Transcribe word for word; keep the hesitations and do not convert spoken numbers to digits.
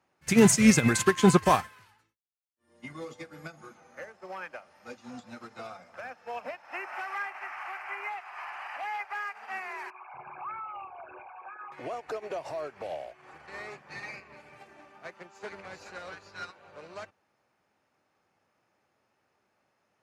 T N Cs and restrictions apply. Heroes get remembered. Here's the windup. Legends never die. Fastball hit deep to right. This could be it. Way back there. Welcome to Hardball. Today, I consider myself the lucky.